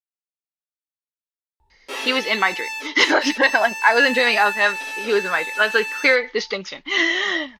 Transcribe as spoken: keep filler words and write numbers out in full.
He was in my dream. Like, I wasn't dreaming of him. He was in my dream. That's a clear distinction.